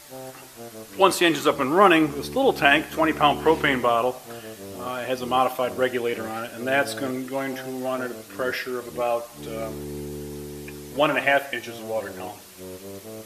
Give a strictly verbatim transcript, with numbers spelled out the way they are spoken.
Once the engine's up and running, this little tank, twenty pound propane bottle, uh, has a modified regulator on it, and that's going, going to run at a pressure of about um, one and a half inches of water gallon.